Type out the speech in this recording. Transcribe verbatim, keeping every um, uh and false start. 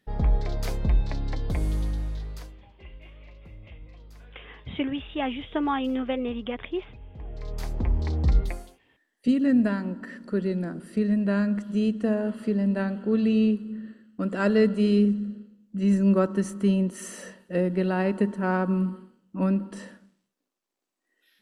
Celui-ci a justement une nouvelle navigatrice. Vielen Dank, Corinna. Vielen Dank, Dieter. Vielen Dank, Uli und alle, die diesen Gottesdienst äh, geleitet haben. Und